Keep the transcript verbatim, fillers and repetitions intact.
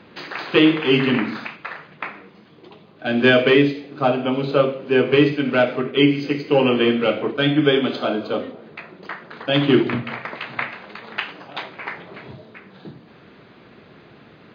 state agents, and they are based, Khalid Mahmood sir, they are based in Bradford, eighty-six Toller Lane, Bradford. Thank you very much, Khalid sir. Thank you.